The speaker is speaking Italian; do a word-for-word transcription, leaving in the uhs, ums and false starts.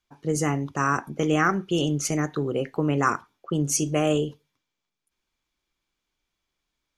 presenta delle ampie insenature come la Quincy Bay.